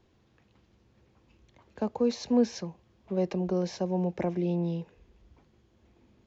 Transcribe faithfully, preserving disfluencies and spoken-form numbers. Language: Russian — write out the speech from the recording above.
какой смысл в этом голосовом управлении